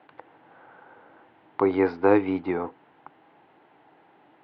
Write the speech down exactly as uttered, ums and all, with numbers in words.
поезда видео